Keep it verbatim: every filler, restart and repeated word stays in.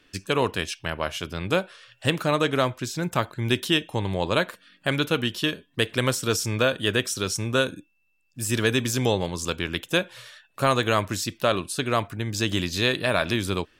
fizikler ortaya çıkmaya başladığında hem Kanada Grand Prix'sinin takvimdeki konumu olarak hem de tabii ki bekleme sırasında, yedek sırasında zirvede bizim olmamızla birlikte Kanada Grand Prix'si iptal olursa Grand Prix'nin bize geleceği herhalde yüzde doksan